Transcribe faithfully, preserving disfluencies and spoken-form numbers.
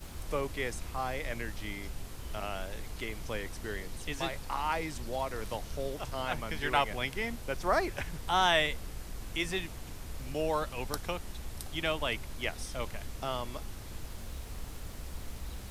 focus, high energy uh, gameplay experience. Is My it eyes water the whole time I'm doing you're not it. blinking? That's right. uh, is it more Overcooked? You know, like yes. Okay. Um,